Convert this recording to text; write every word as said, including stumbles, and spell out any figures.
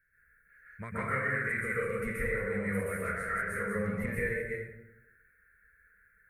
Montgomery, D K, Romeo, Flex, zero, D K.